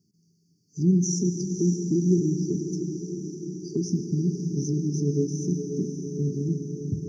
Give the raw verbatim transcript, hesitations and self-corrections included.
vingt-sept rue Louis Ruffet, soixante-neuf, zéro zéro sept, Paris.